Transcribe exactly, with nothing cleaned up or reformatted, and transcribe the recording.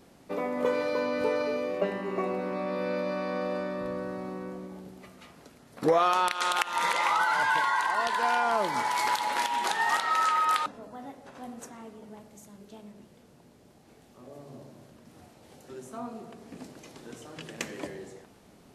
Wow! Awesome! What, what inspired you to write the song Generator? Oh. So the song, the song Generator is